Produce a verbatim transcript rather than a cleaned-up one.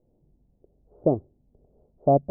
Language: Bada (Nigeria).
sa.